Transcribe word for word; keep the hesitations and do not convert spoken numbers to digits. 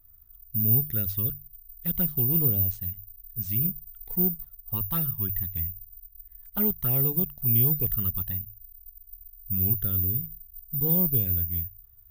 মোৰ ক্লাছত এটা সৰু ল'ৰা আছে যি খুব হতাশ হৈ থাকে আৰু তাৰ লগত কোনেও কথা নাপাতে। মোৰ তালৈ বৰ বেয়া লাগে।